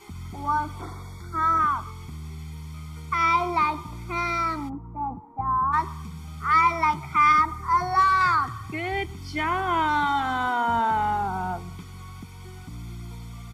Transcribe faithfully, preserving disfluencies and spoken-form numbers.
was hard. I like ham, said George. I like ham a lot. Good job.